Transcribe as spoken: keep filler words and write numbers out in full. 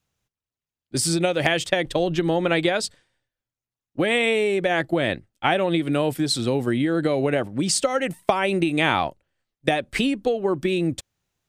This is another hashtag told you moment, I guess. Way back when, I don't even know if this was over a year ago or whatever, we started finding out that people were being